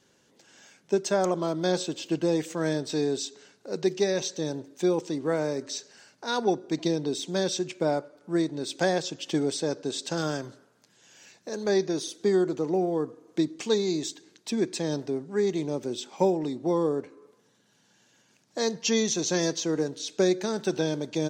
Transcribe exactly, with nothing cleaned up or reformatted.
The title of my message today, friends, is The Guest in Filthy Rags. I will begin this message by reading this passage to us at this time. And may the Spirit of the Lord be pleased to attend the reading of his holy word. And Jesus answered and spake unto them again,